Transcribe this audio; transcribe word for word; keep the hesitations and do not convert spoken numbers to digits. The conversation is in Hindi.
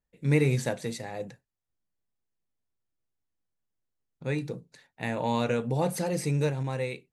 मेरे हिसाब से शायद। वही तो। ए, और बहुत सारे सिंगर हमारे